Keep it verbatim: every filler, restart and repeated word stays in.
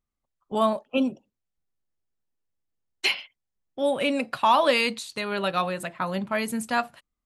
Well, in well, in college, they were like always like Halloween parties and stuff.